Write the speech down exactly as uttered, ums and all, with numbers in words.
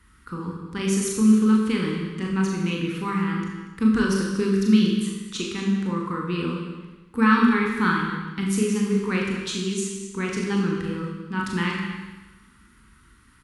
Cole placed a spoonful of filling that must be made beforehand, composed of cooked meat, chicken, pork or veal, ground very fine and seasoned with grated cheese, grated lemon peel, nutmeg,